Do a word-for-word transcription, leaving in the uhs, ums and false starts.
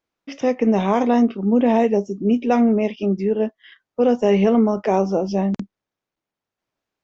Terugtrekkende haarlijn vermoedde hij dat het niet lang meer ging duren voordat hij helemaal kaal zou zijn.